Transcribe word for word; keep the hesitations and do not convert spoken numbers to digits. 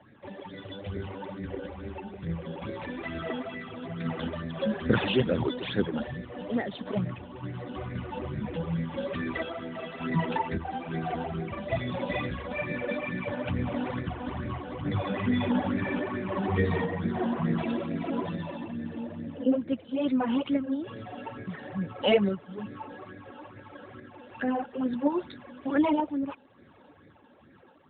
رح جيب قهوة تشربي معي. لا شكرا. انت كتير مع هيك لمين؟ ايه مظبوط. آه مظبوط؟ وقلنا لازم نروح